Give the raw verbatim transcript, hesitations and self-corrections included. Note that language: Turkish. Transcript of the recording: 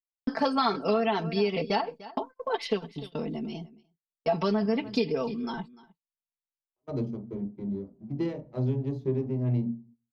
Kazan, öğren, bir yere gel. Sonra başla bunu söylemeye. Ya bana garip geliyor bunlar. Bana da çok garip geliyor. Bir de az önce söylediğin hani